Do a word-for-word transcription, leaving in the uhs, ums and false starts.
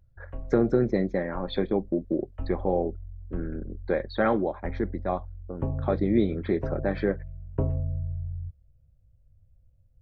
增增减减，然后修修补补，最后嗯对，虽然我还是比较嗯靠近运营这一侧，但是